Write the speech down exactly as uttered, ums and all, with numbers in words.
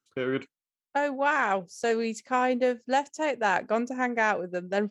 period. Oh, wow. So he's kind of left out that, gone to hang out with them, then